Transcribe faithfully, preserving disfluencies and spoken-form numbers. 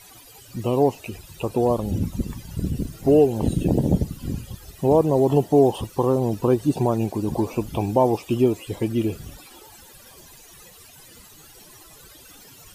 дорожки тротуарные полностью. Ладно, в одну полосу пройтись маленькую такую, чтобы там бабушки, дедушки ходили.